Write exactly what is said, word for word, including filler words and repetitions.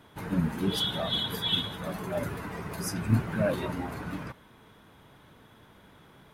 dentista, espiritualidade, sijuka ya maombi